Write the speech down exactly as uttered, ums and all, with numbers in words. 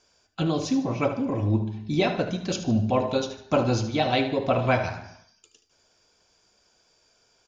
En el seu recorregut hi ha petites comportes per desviar l'aigua per regar.